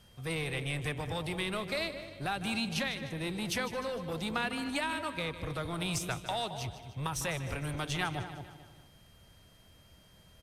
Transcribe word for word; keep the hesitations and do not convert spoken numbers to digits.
Avere niente po' di meno che la dirigente del Liceo Colombo di Marigliano, che è protagonista oggi, ma sempre, noi immaginiamo